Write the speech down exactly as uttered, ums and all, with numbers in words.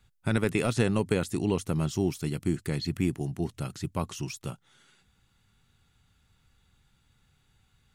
Hän veti aseen nopeasti ulos tämän suusta ja pyyhkäisi piipun puhtaaksi paksusta,